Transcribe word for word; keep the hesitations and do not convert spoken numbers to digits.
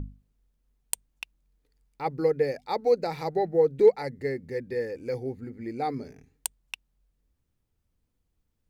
Ablɔɖe abɔda habɔbɔ do age geɖe le hoʋiʋli la me.